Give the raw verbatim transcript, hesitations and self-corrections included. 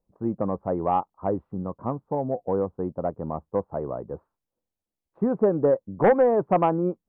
ツイートの際は配信の感想もお寄せいただけますと幸いです。抽選でごめいさまに